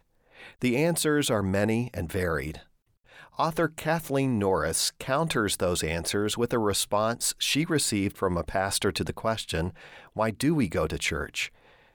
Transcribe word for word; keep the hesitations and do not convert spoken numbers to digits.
The answers are many and varied. Author Kathleen Norris counters those answers with a response she received from a pastor to the question, "Why do we go to church?"